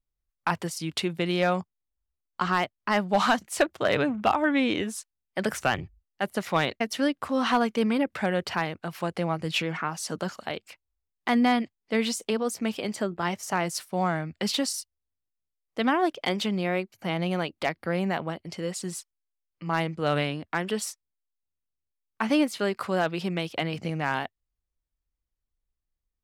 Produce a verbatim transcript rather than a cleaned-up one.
at this YouTube video. I I want to play with Barbies. It looks fun. That's the point. It's really cool how like they made a prototype of what they want the dream house to look like. And then they're just able to make it into life-size form. It's just the amount of like engineering, planning, and like decorating that went into this is mind-blowing. I'm just, I think it's really cool that we can make anything that